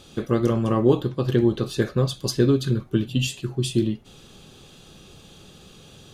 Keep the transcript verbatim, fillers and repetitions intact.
Эта программа работы потребует от всех нас последовательных политических усилий.